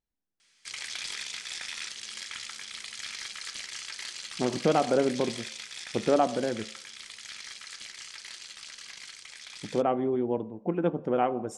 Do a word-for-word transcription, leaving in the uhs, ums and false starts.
انا كنت بلعب بلابل برضه. كنت بلعب بلابل. كنت بلعب يويو برضه، كل ده كنت بلعبه بس.